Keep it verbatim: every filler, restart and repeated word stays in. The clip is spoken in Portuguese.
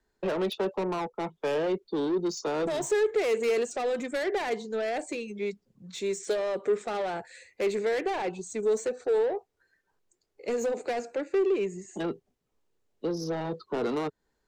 realmente vai tomar o café e tudo, sabe? Com certeza, e eles falam de verdade, não é assim de, de só por falar, é de verdade. Se você for, eles vão ficar super felizes. É, exato, cara. Não,